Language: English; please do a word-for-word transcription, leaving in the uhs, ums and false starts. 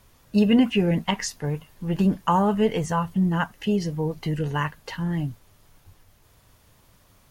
Even if you're an expert, reading all of it is often not feasible due to lack of time.